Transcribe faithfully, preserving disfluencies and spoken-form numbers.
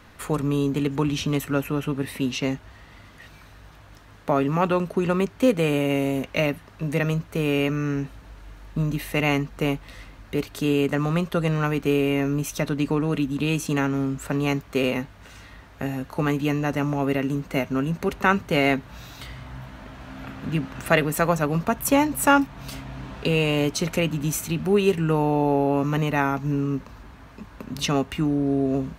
formi delle bollicine sulla sua superficie. Poi il modo in cui lo mettete è veramente mh, indifferente, perché dal momento che non avete mischiato dei colori di resina non fa niente eh, come vi andate a muovere all'interno. L'importante è di fare questa cosa con pazienza e cercare di distribuirlo in maniera mh, diciamo più